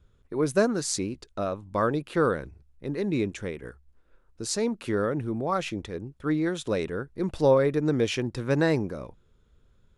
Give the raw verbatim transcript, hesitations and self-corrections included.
It was then the seat of Barney Curran, an Indian trader, the same Curran whom Washington, three years later, employed in the mission to Venango.